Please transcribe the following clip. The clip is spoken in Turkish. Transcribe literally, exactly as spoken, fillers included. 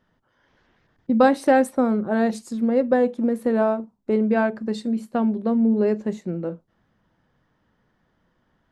Bir başlarsan araştırmaya, belki mesela benim bir arkadaşım İstanbul'dan Muğla'ya taşındı.